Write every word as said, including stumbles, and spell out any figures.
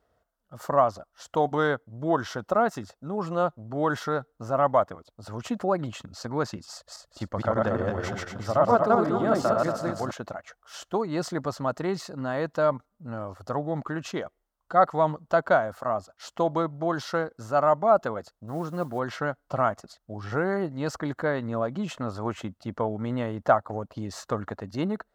фраза. Чтобы больше тратить, нужно больше зарабатывать. Звучит логично, согласитесь. Типа, когда я больше зарабатываю, я, соответственно, больше трачу. Что, если посмотреть на это в другом ключе? Как вам такая фраза? Чтобы больше зарабатывать, нужно больше тратить. Уже несколько нелогично звучит, типа у меня и так вот есть столько-то денег,